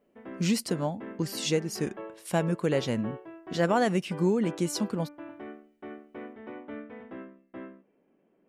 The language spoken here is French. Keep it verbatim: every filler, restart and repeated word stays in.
justement au sujet de ce fameux collagène. J'aborde avec Hugo les questions que l'on